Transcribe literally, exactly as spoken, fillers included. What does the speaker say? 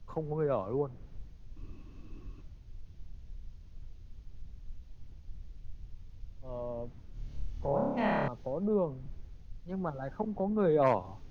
Không có người ở luôn. Ờ, có nhà có đường nhưng mà lại không có người ở.